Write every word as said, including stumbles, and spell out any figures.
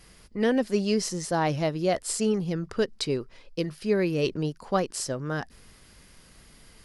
None of the uses I have yet seen him put to infuriate me quite so much.